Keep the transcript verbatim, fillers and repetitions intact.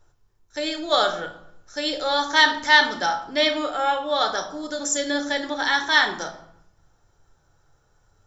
He was, he a ham tamed, never a word, couldn't send him a hand.